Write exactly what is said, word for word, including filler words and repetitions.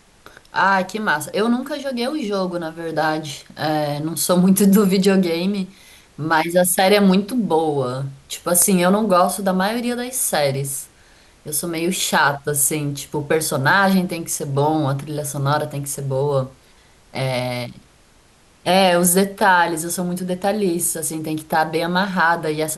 Ah, que massa. Eu nunca joguei o jogo, na verdade. É, não sou muito do videogame, mas a série é muito boa. Tipo assim, eu não gosto da maioria das séries. Eu sou meio chata, assim. Tipo, o personagem tem que ser bom, a trilha sonora tem que ser boa. É, é, os detalhes, eu sou muito detalhista, assim, tem que estar bem amarrada. E essa